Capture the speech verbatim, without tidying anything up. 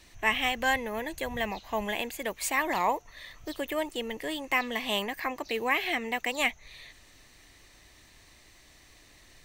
Và hai bên nữa, nói chung là một thùng là em sẽ đục sáu lỗ. Quý cô chú anh chị mình cứ yên tâm là hàng nó không có bị quá hầm đâu cả nhà.